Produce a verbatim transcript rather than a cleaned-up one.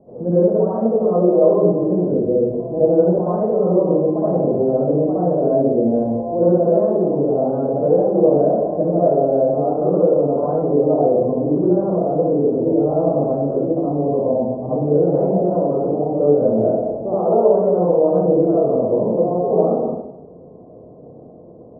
నేను పాయింట్నాలు எவ்வளவு டிஸ்டன்ஸ் இருக்கு நான் ரெண்டு பாயிண்ட் வந்து ஒரு பாயிண்ட் இருக்கு அந்த பாயிண்ட் வேல்யூ என்ன ஒரு ட்ரையாங்கிள் கொடுக்கறாங்க அந்த ட்ரையாங்கிளோட சென்டர் நடுவுல இருக்க பாயிண்ட் எவ்வளவு இருக்கும் இப்படிதான் நம்ம கண்டுபிடிக்கிறது எல்லாரும் நம்ம பயன்படுத்தி நம்ம போறோம் அப்படிங்கிறது நைன்த் நம்ம படிச்சோம் தேர்ட் இல்ல சோ அத உடனே நம்ம உடனே ரீகால் பண்றோம் சோ ஃபர்ஸ்ட் ஒன்